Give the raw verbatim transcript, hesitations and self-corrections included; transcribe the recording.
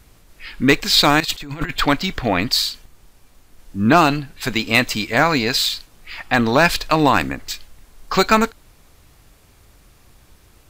Make the size two hundred twenty points, none for the anti-alias, and left alignment. Click on the